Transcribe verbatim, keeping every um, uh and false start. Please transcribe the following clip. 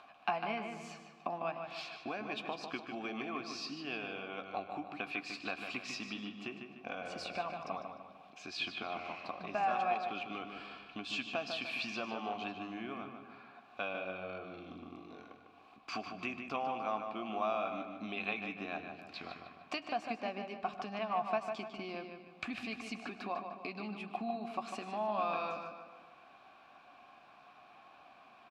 à l'aise, en vrai. Ouais, mais je pense que pour aimer aussi, euh, en couple, la, flex- la flexibilité... Euh, c'est super important. Ouais. C'est super important. Et bah, ça, je ouais. pense que je me, je me suis pas suffisamment mangé de mur euh, pour détendre un peu, moi, mes règles idéales, tu vois. Peut-être parce que tu avais des partenaires en face qui étaient plus flexibles que toi. Et donc, du coup, forcément... Euh,